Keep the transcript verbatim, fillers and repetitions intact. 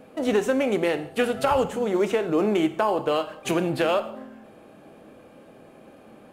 自己的生命里面，就是造出有一些伦理道德准则。